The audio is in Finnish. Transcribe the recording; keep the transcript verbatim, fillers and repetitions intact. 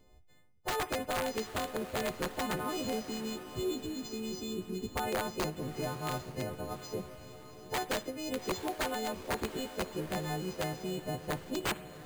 Kaikista yhteydessä tähän aiheeseen vai asiantuntija haastateltavaksi. Sä käytte viideksi mukana ja opit itsekin tänään lisää siitä, että mitä